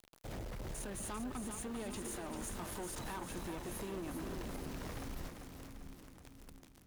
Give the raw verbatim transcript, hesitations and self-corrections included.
So some of the ciliated cells are forced out of the epithelium.